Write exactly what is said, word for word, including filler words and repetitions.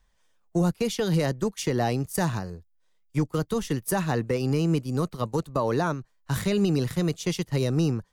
הוא הקשר ההדוק שלה עם צה"ל. יוקרתו של צה"ל בעיני מדינות רבות בעולם, החל ממלחמת ששת הימים